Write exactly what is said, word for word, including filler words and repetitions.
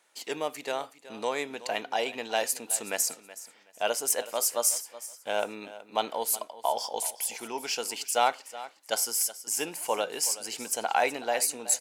dich immer wieder neu mit deinen eigenen Leistungen zu messen. Ja, das ist etwas, was ähm, man aus, auch aus psychologischer Sicht sagt, dass es sinnvoller ist, sich mit seiner eigenen Leistungen zu